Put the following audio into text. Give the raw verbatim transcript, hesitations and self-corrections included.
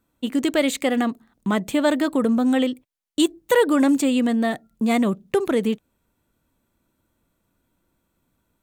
നികുതി പരിഷ്കരണം മധ്യവർഗ കുടുംബങ്ങളിൽ ഇത്ര ഗുണം ചെയ്യുമെന്ന് ഞാൻ ഒട്ടും പ്രതീ